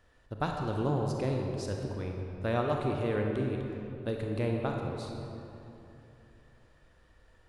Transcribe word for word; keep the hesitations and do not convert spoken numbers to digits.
The Battle of Lens gained, said the Queen. They are lucky here indeed. They can gain battles.